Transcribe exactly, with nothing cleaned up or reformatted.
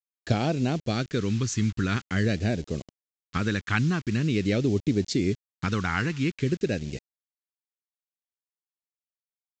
Karnaugh பார்க்க ரொம்ப சிம்பிளா அழகா இருக்கணும். அதுல கண்ணா பின்னான்னு எதையாவது ஒட்டி வச்சு அதோட அழகையே கெடுத்துடாதீங்க.